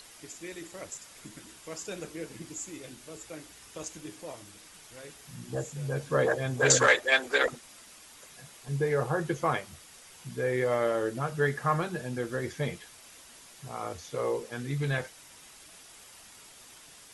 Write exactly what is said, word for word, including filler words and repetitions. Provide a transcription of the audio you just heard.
It's really first. First time that we are going to see, and first time, first to be formed, right? That's, so, that's right. And that's right. And they're, and they are hard to find. They are not very common, and they're very faint. Uh, so, and even after